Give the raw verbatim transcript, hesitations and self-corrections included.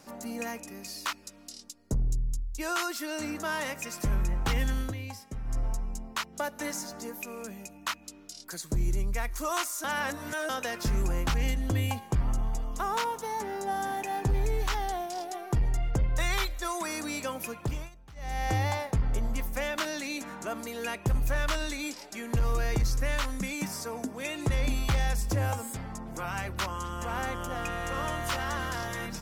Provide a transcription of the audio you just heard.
be like this. Usually my exes turn to enemies, but this is different, cause we done got close. I know that you ain't with me. All that love that we had, ain't no way we gon' forget that. And your family love me like I'm family. You know where you stand with me. So when they ask, tell them right one, right place, wrong time.